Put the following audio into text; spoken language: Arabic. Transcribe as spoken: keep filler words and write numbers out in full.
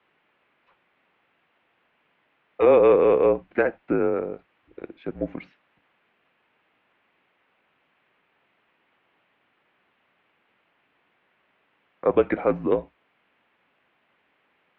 اه اه اه اه بتاعت آه، شاد موفرز. اه بنك الحظ اه.